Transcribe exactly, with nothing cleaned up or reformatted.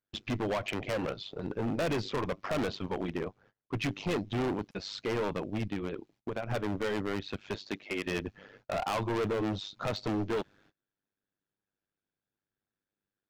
people watching cameras, and, and that is sort of the premise of what we do. But you can't do it with the scale that we do it without having very, very sophisticated uh, algorithms, custom built